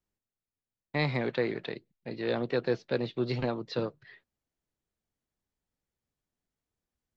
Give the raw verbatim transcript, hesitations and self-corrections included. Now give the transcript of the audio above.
হ্যাঁ হ্যাঁ, ওটাই ওটাই। এই যে আমি তো এত স্প্যানিশ বুঝি না, বুঝছো।